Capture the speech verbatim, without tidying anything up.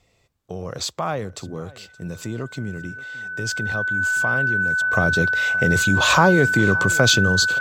or aspire to work in the theater community, this can help you find your next project. And if you hire theater professionals